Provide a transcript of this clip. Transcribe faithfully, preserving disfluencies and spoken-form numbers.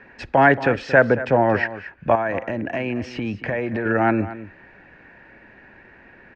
spite of sabotage by an A N C cadre run